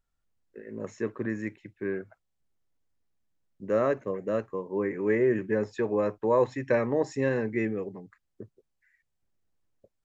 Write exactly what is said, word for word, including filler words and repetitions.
Et bien sûr que les équipes. euh, D'accord, d'accord. Oui, oui, bien sûr. Ouais, toi aussi, tu es un ancien gamer, donc.